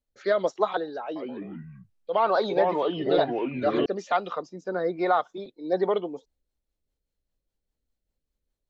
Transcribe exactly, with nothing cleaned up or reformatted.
فيها مصلحه للعيبه طبعا، واي نادي واي نادي لو حتى ميسي عنده خمسين سنه هيجي يلعب فيه النادي برضه